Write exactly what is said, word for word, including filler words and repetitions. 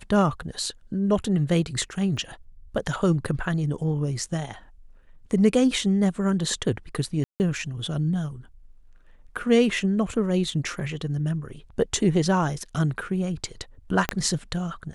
Darkness, not an invading stranger, but the home companion always there. The negation never understood because the assertion was unknown. Creation not erased and treasured in the memory, but to his eyes uncreated, blackness of darkness,